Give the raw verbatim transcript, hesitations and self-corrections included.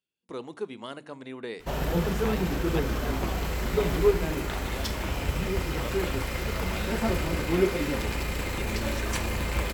പ്രമുഖ വിമാന കമ്പനിയുടെ